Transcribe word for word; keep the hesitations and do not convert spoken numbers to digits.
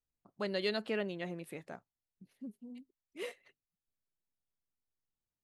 Bueno, yo no quiero niños en mi fiesta.